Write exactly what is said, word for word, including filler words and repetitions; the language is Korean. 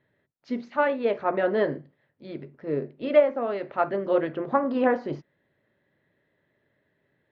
집 사이에 가면은 이 그 일에서 받은 거를 좀 환기할 수 있어.